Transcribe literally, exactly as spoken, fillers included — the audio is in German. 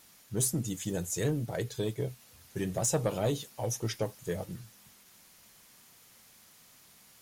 Müssen die finanziellen Beiträge für den Wasserbereich aufgestockt werden?